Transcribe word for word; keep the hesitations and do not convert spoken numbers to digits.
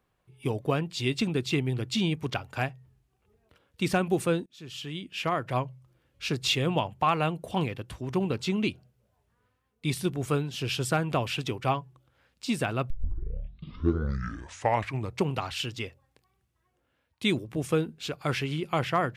有关洁净的诫命的进一步展开。第三部分是十一、十二章，是前往巴兰旷野的途中的经历。第四部分是十三到十九章，记载了发生的重大事件。第五部分是二十一、二十二